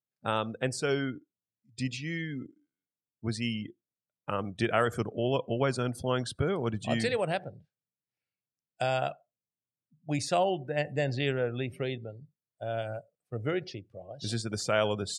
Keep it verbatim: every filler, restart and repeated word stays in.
Um, and so did you, was he, um, did Arrowfield all, always own Flying Spur, or did you? I'll tell you what happened. Uh, we sold Dan, Dan Zero, Lee Friedman, uh, for a very cheap price. Is this at the sale of this